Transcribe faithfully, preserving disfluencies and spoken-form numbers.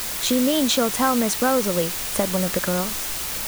"She means she'll tell Miss Rosalie," said one of the girls.